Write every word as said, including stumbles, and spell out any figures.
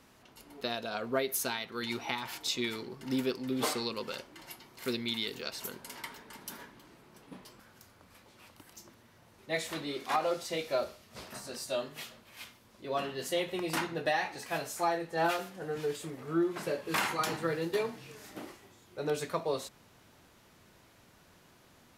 that uh, right side where you have to leave it loose a little bit for the media adjustment. Next, for the auto take-up system, you want to do the same thing as you did in the back, just kind of slide it down, and then there's some grooves that this slides right into. Then there's a couple of